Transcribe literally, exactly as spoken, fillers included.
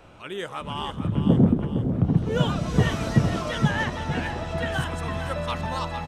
厉害吧？厉害吧？哎呦，进来，进来！小小子，这怕什么？